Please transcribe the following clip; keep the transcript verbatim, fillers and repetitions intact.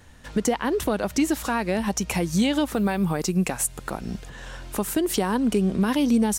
Mit der Antwort auf diese Frage hat die Karriere von meinem heutigen Gast begonnen. Vor fünf Jahren ging Marilinas